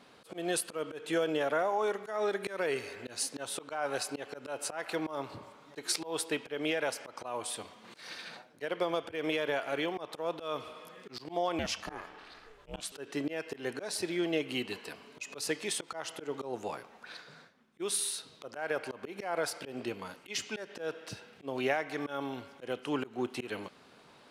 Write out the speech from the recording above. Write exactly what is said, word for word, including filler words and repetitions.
ministro, bet jo nėra, o ir gal ir gerai, nes nesugavęs niekada atsakymą tikslaus, tai premjerės paklausiu. Gerbiama premjerė, ar jums atrodo žmoniška nustatinėti ligas ir jų negydyti? Aš pasakysiu, ką aš turiu galvoj. Jūs padarėt labai gerą sprendimą. Išplėtėt naujagimiam retų ligų tyrimą.